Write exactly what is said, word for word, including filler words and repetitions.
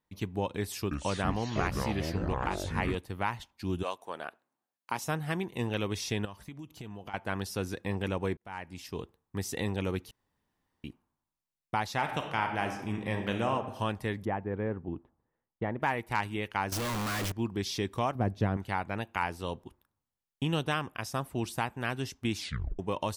که باعث شد آدما مسیرشون رو از حیات وحش جدا کنن. اصلا همین انقلاب شناختی بود که مقدمه ساز انقلابای بعدی شد، مثل انقلاب کیفی. بشر تا قبل از این انقلاب هانتر گدرر بود، یعنی برای تهیه غذا مجبور به شکار و جمع کردن غذا بود. این آدم اصلا فرصت نداشت بشه و به